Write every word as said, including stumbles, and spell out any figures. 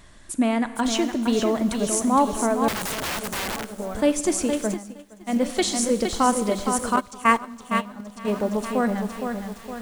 This man ushered the beetle into a small parlor, placed a seat for him, and officiously deposited his cocked hat and cane on the table before him.